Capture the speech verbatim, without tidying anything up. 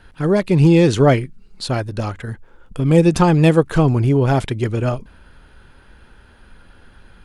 I reckon he is right, sighed the doctor, but may the time never come when he will have to give it up.